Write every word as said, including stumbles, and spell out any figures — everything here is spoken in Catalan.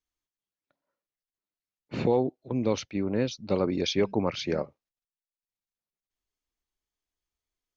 Fou un dels pioners de l'aviació comercial.